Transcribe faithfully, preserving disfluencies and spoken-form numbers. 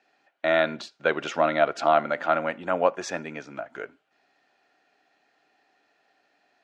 and they were just running out of time, and they kind of went, you know what, this ending isn't that good.